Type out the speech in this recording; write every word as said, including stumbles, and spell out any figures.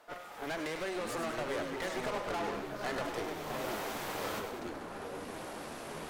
and then neighbor is also not aware. It has become a crowd kind of thing.